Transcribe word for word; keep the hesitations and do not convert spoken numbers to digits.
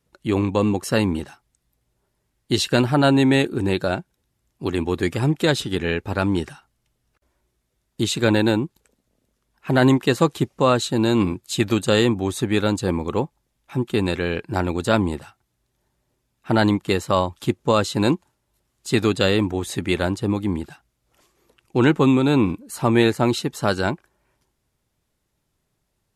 용범 목사입니다. 이 시간 하나님의 은혜가 우리 모두에게 함께 하시기를 바랍니다. 이 시간에는 하나님께서 기뻐하시는 지도자의 모습이란 제목으로 함께 은혜를 나누고자 합니다. 하나님께서 기뻐하시는 지도자의 모습이란 제목입니다. 오늘 본문은 사무엘상 십사 장